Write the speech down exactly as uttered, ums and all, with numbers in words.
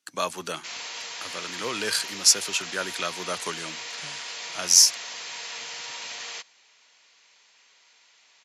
בעבודה, אבל אני לא הולך עם הספר של ביאליק לעבודה כל יום. אז